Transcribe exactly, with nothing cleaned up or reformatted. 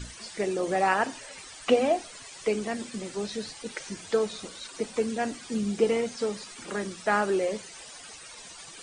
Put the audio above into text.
que lograr que tengan negocios exitosos, que tengan ingresos rentables